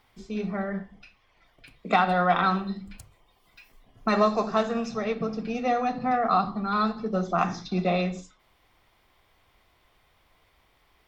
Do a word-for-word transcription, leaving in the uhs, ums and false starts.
see her, to gather around. My local cousins were able to be there with her off and on through those last few days.